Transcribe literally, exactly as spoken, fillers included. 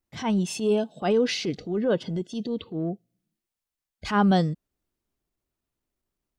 看一些怀有使徒热忱的基督徒，他们